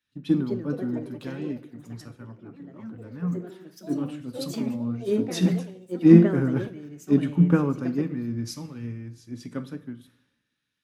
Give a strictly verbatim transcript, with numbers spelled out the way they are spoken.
Tes pieds ne vont pas te te carrer et que tu commences à faire un peu de un peu de la merde, et ben, tu vas tout simplement juste tilt et heu et du coup perdre ta game et descendre et c'est c'est comme ça que